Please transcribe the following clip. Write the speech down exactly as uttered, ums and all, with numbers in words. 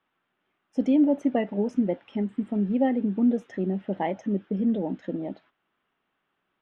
Zudem wird sie bei großen Wettkämpfen vom jeweiligen Bundestrainer für Reiter mit Behinderung trainiert.